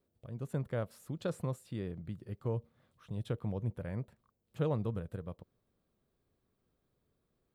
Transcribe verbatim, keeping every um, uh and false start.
Pani docentka, v súčasnosti je byť eko už niečo ako modný trend, čo je len dobré, treba povedať.